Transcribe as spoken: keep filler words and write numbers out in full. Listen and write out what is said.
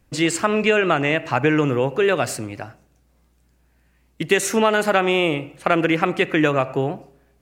지 삼 개월 만에 바벨론으로 끌려갔습니다. 이때 수많은 사람이 사람들이 함께 끌려갔고